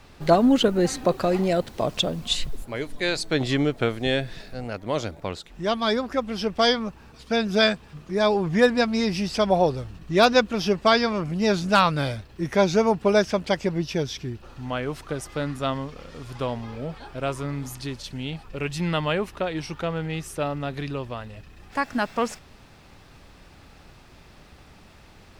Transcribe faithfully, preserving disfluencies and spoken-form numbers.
W domu, żeby spokojnie odpocząć. Majówkę spędzimy pewnie nad Morzem Polskim. Ja majówkę, proszę Panią, spędzę, ja uwielbiam jeździć samochodem. Jadę, proszę Panią, w nieznane i każdemu polecam takie wycieczki. Majówkę spędzam w domu razem z dziećmi. Rodzinna majówka i szukamy miejsca na grillowanie. Tak, nad Polską.